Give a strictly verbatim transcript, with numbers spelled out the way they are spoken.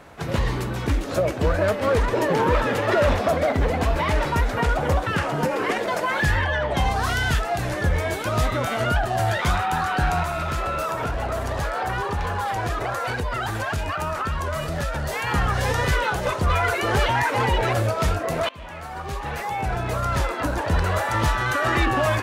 So wherever it